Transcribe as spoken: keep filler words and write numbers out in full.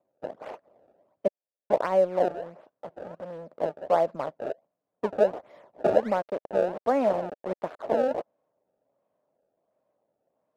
I learned a company called Thrive Market, because Thrive Market carries brands with the whole